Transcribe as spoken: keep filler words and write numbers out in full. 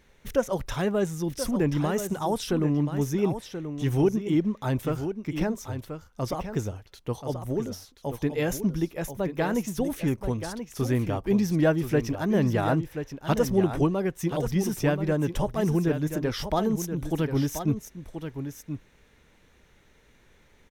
das auch teilweise so zu, denn die meisten Ausstellungen und Museen, die wurden eben einfach gekennzeichnet, also abgesagt. Doch obwohl es auf den ersten Blick erstmal gar nicht so viel Kunst zu sehen gab, in diesem Jahr wie vielleicht in anderen Jahren, hat das Monopol-Magazin auch dieses Jahr wieder eine Top hundert Liste der spannendsten Protagonisten